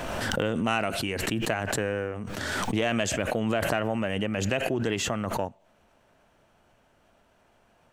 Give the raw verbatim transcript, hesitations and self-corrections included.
már aki érti, tehát ugye em es-be konvertál van benne egy em es dekóder, és annak a